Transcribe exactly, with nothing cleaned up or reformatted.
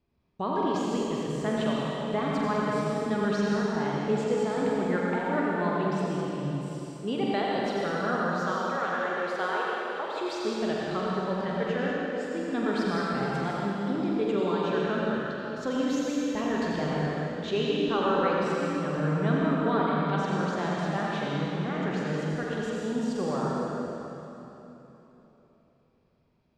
Quality sleep is essential. That's why the Sleep Number Smart Bed is designed for your ever-evolving sleep needs. Need a bed that's firmer or softer on either side? Helps you sleep at a comfortable temperature? Sleep Number Smart Beds let you individualize your comfort, so you sleep better together. J D Power rates Sleep Number number one in customer satisfaction with mattresses purchased in-store.